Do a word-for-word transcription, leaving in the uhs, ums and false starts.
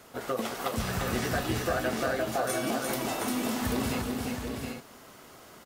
Betul, betul. Jadi tadi itu ada varian-varian